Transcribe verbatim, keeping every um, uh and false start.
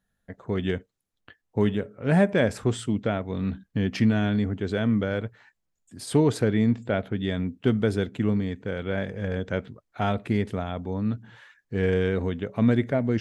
hogy, hogy lehet-e ezt hosszú távon csinálni, hogy az ember szó szerint, tehát hogy ilyen több ezer kilométerre, tehát áll két lábon, hogy Amerikába is